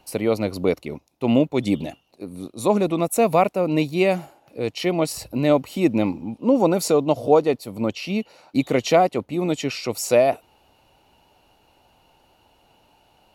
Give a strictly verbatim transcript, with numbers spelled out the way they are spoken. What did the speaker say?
серйозних збитків. Тому подібне. З огляду на це, варта не є чимось необхідним. Ну, вони все одно ходять вночі і кричать опівночі, що все